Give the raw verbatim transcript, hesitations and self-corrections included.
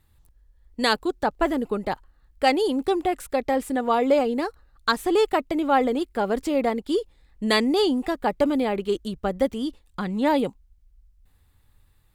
నాకు తప్పదనుకుంటా, కానీ income tax కట్టాల్సిన వాళ్ళే అయినా అసలే కట్టని వాళ్ళని కవర్ చేయడానికి నన్నే ఇంకా కట్టమని అడిగే ఈ పద్ధతి అన్యాయం.